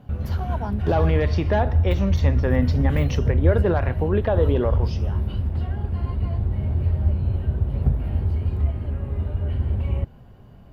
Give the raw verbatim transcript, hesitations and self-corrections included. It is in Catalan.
La universitat és un centre d'ensenyament superior de la República de Bielorússia.